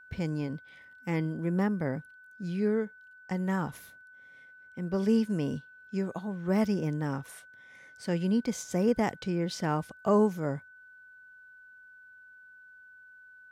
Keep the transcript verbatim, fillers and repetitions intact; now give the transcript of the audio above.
opinion. And remember, you're enough. And believe me, you're already enough. So you need to say that to yourself over